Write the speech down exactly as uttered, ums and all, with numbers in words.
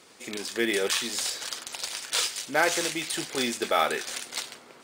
in this video, she's not going to be too pleased about it.